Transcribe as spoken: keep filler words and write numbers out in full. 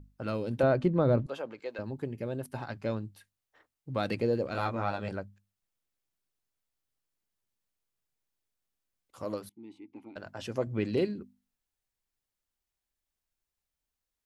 لو انت اكيد ما جربتهاش قبل كده، ممكن كمان نفتح اكونت وبعد كده تبقى العبها على مهلك. خلاص ماشي اتفقنا. انا اشوفك بالليل.